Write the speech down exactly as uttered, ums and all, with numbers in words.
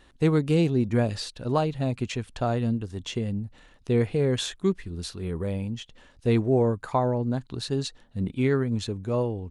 They were gaily dressed, a light handkerchief tied under the chin, their hair scrupulously arranged. They wore coral necklaces and earrings of gold,